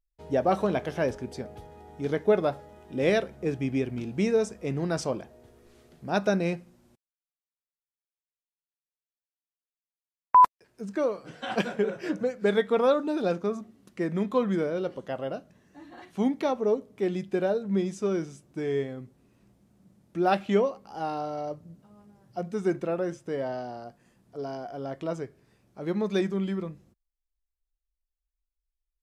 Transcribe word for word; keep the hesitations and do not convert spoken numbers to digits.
y abajo en la caja de descripción. Y recuerda, leer es vivir mil vidas en una sola. ¡Mátane! Es como... me, me recordaron una de las cosas que nunca olvidaré de la carrera. Fue un cabrón que literal me hizo este plagio a, antes de entrar este, a, a, la, a la clase. Habíamos leído un libro.